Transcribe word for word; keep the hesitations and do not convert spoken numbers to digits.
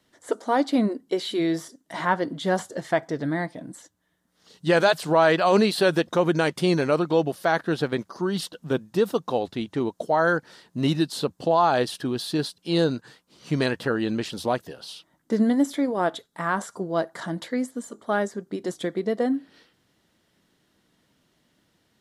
Supply chain issues haven't just affected Americans. Yeah, that's right. Oni said that COVID nineteen and other global factors have increased the difficulty to acquire needed supplies to assist in humanitarian missions like this. Did Ministry Watch ask what countries the supplies would be distributed in?